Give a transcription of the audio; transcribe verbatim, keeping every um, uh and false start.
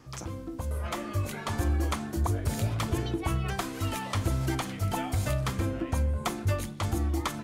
자.